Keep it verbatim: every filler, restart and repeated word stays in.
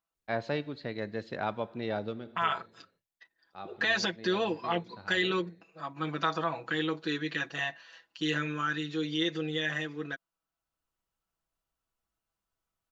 ऐसा ही कुछ है क्या, जैसे आप अपनी यादों में खो हाँ, गए, कह आपने अपनी सकते हो। यादों के अब कई सहारे। लोग, अब मैं बता तो रहा हूँ, कई लोग तो ये भी कहते हैं कि हमारी जो ये दुनिया है वो